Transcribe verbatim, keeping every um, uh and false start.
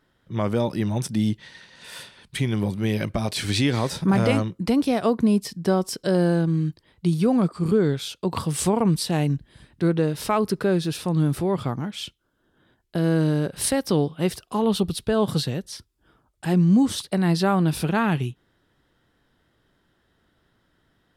Maar wel iemand die misschien een wat meer empathische vizier had. Maar denk, um, denk jij ook niet dat um, die jonge coureurs ook gevormd zijn door de foute keuzes van hun voorgangers? Uh, Vettel heeft alles op het spel gezet. Hij moest en hij zou naar Ferrari.